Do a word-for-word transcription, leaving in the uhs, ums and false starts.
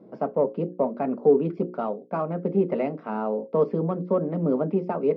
เฉพาะกิจป้องกันโควิดสิบเก้า กล่าวในพิธีแถลงข่าวต่อสื่อมวลชนในมื้อวันที่ยี่สิบเอ็ด